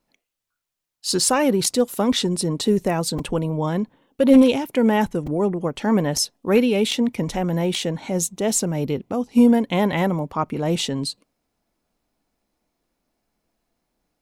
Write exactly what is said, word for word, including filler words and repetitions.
Society still functions in two thousand twenty-one, but in the aftermath of World War Terminus, radiation contamination has decimated both human and animal populations.